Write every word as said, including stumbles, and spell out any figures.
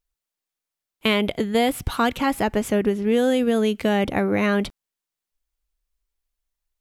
And this podcast episode was really, really good around